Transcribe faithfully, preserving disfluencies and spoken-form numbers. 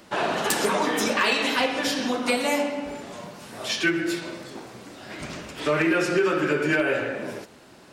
Ja, und die einheimischen Modelle? Stimmt. Da erinnerst mir dann wieder dir ein.